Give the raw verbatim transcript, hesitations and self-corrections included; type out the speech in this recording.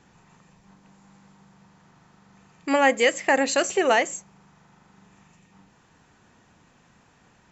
молодец хорошо слилась